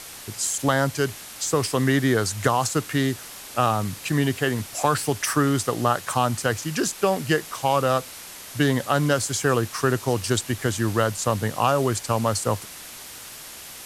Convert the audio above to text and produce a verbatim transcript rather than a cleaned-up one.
It's slanted. Social media is gossipy, um, communicating partial truths that lack context. You just don't get caught up being unnecessarily critical just because you read something. I always tell myself